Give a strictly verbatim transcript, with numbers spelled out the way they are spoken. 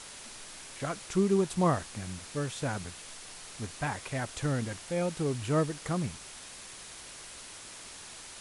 shot true to its mark, and the first savage, with back half turned, had failed to observe it coming.